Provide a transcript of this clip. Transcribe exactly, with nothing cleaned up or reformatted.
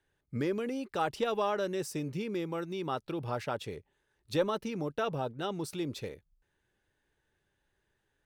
મેમણી કાઠિયાવાડ અને સિંધી મેમણની માતૃભાષા છે, જેમાંથી મોટાભાગના મુસ્લિમ છે.